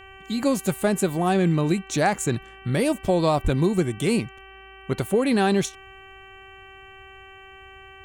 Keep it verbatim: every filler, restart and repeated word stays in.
Eagles defensive lineman Malik Jackson may have pulled off the move of the game, with the 49ers